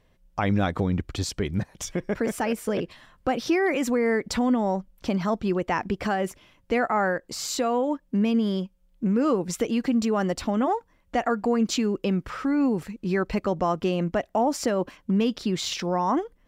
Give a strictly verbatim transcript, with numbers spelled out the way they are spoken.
I'm not going to participate in that. Precisely. But here is where Tonal can help you with that, because there are so many moves that you can do on the Tonal that are going to improve your pickleball game, but also make you strong